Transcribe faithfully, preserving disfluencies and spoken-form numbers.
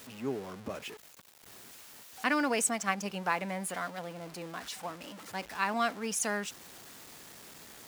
your budget. I don't want to waste my time taking vitamins that aren't really going to do much for me. Like, I want research.